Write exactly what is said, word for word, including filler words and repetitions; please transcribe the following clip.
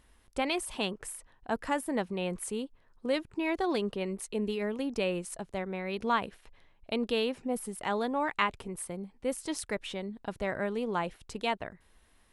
Dennis Hanks, a cousin of Nancy, lived near the Lincolns in the early days of their married life and gave Missus Eleanor Atkinson this description of their early life together.